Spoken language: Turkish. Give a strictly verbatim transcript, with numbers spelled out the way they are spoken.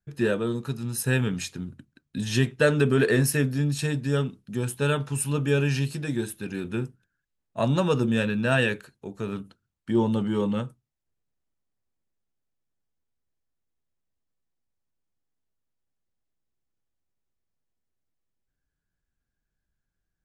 ya ben o kadını sevmemiştim. Jack'ten de böyle en sevdiğin şey diye gösteren pusula bir ara Jack'i de gösteriyordu. Anlamadım yani ne ayak o kadın. Bir ona bir ona.